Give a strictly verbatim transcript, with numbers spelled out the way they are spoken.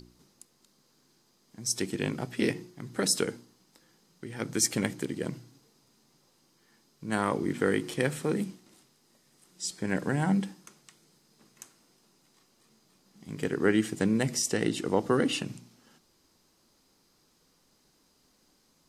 and stick it in up here, and presto, we have this connected again. Now we very carefully spin it round and get it ready for the next stage of operation.